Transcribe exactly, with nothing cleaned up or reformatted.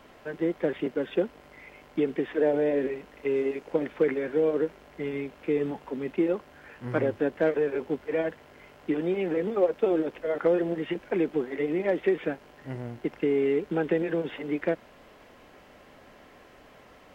de esta situación y empezar a ver eh, cuál fue el error eh, que hemos cometido uh-huh. para tratar de recuperar y unir de nuevo a todos los trabajadores municipales, porque la idea es esa, uh-huh. este, mantener un sindicato